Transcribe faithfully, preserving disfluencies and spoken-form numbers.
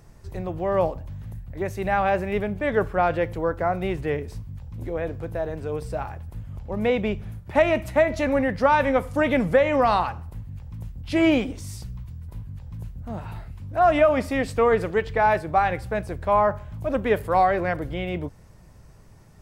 in the world. I guess he now has an even bigger project to work on these days. You go ahead and put that Enzo aside. Or maybe pay attention when you're driving a friggin' Veyron. Jeez. Well, you always hear stories of rich guys who buy an expensive car, whether it be a Ferrari, Lamborghini,